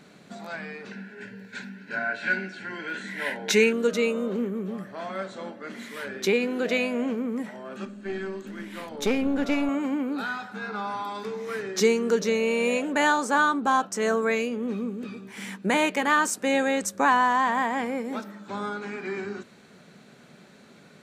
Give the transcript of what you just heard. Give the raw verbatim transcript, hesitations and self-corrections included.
Jingle jing, jingle jing, jingle jing, jingle jing, bells on bobtail ring, making our spirits bright. What fun it is.